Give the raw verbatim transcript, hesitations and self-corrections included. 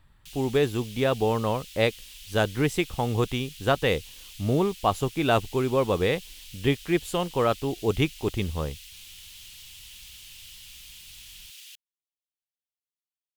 পূৰ্বে যোগ দিয়া বৰ্ণৰ এক যাদৃচ্ছিক সংহতি যাতে মূল পাছকি লাভ কৰিবৰ বাবে ডিক্ৰিপচন কৰাটো অধিক কঠিন হয়।